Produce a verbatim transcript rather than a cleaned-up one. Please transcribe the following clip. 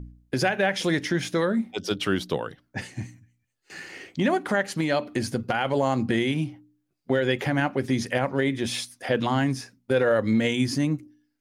Is that actually a true story? It's a true story. You know what cracks me up is the Babylon Bee, where they come out with these outrageous headlines that are amazing.